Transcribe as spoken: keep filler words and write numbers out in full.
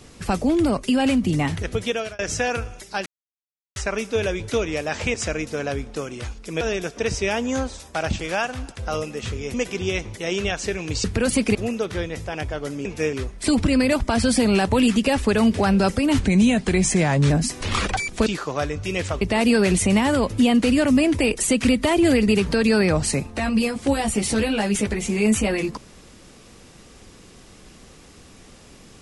Facundo y Valentina. Después quiero agradecer al Cerrito de la Victoria, la G Cerrito de la Victoria, que me dio de los trece años para llegar a donde llegué. Me crié y ahí vine a hacer un segundo que hoy están acá conmigo. Sus primeros pasos en la política fueron cuando apenas tenía trece años. Fue hijos, Valentina y Facundo. Secretario del Senado y anteriormente secretario del directorio de O C E. También fue asesor en la vicepresidencia del